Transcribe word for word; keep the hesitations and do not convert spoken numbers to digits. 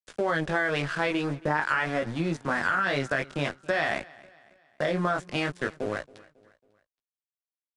For entirely hiding that I had used my eyes, I can't say. They must answer for it.